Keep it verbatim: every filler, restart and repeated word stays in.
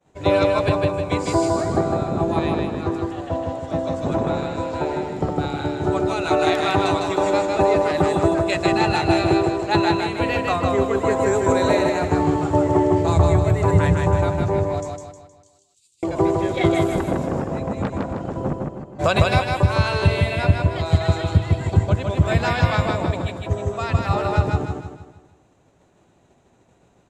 นี่เราก็เป็นเป็นมิสเอาไว้บางคนมาคนก็หลากหลายมาต่อคิวนะครับก็ที่ถ่ายรูปเกียรติในด้านหลังด้านหลังนี้ไม่ได้ต่อคิวเพื่อที่จะซื้อโอเลเล่นะครับต่อคิวเพื่อที่จะถ่ายถ่ายนะครับตอนนี้ครับทานเลยนะครับคนที่ผมเคยเล่าให้ฟังว่าผมไปกินกินบ้านเขาแล้วครับ